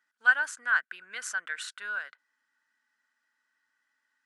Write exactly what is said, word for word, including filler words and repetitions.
Let us not be misunderstood.